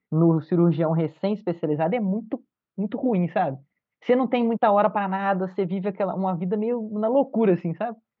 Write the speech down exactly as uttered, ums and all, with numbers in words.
no cirurgião recém-especializado é muito, muito ruim, sabe? Você não tem muita hora para nada, você vive aquela, uma vida meio na loucura, assim, sabe?